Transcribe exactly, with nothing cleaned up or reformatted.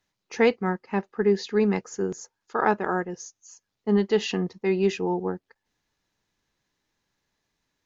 Trademark have produced remixes for other artists, in addition to their usual work.